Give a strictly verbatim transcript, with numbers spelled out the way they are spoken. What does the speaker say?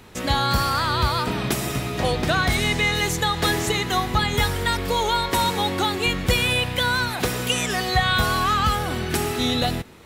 Na, okay, bilis naman, sino ba yung nakuha mo? Mukhang hindi ka kilala. Ilan